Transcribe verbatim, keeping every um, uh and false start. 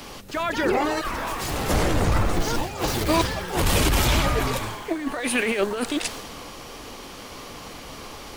Charger! We probably should have healed them.